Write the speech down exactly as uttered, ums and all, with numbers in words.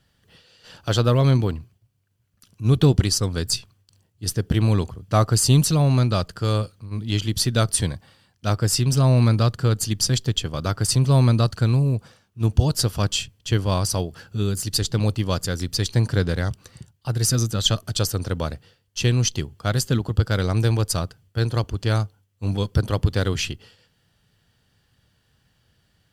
Așadar, oameni buni, nu te opri să înveți. Este primul lucru. Dacă simți la un moment dat că ești lipsit de acțiune, dacă simți la un moment dat că îți lipsește ceva, dacă simți la un moment dat că nu, nu poți să faci ceva sau îți lipsește motivația, îți lipsește încrederea, adresează-ți așa, această întrebare. Ce nu știu? Care este lucrul pe care l-am de învățat pentru a putea, pentru a putea reuși?